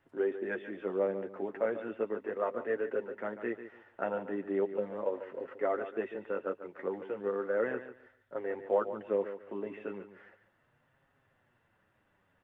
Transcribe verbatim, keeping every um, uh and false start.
raised the issues around the courthouses that were dilapidated in the county, and indeed the opening of, of Garda stations that had been closed in rural areas, and the importance of policing